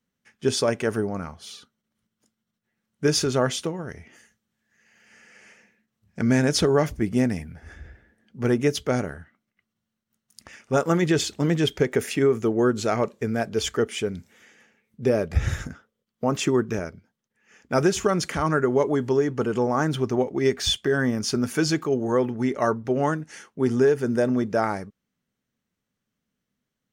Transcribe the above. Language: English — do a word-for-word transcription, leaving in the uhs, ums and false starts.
just like everyone else. This is our story. And man, it's a rough beginning, but it gets better. Let, let me just let me just pick a few of the words out in that description. Dead. Once you were dead. Now, this runs counter to what we believe, but it aligns with what we experience. In the physical world, we are born, we live, and then we die.